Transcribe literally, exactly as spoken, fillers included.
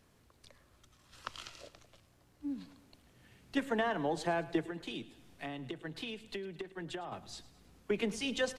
Hmm. Different animals have different teeth, and different teeth do different jobs. We can see just